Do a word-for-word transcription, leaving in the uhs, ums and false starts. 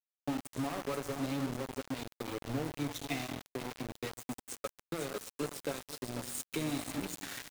Mark, what does that mean? What does that mean for your mortgage and for your investments? But first, let's go to the scams.